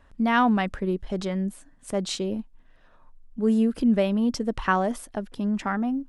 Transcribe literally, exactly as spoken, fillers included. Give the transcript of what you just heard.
"Now, my pretty pigeons," said she, "will you convey me to the palace of King Charming?"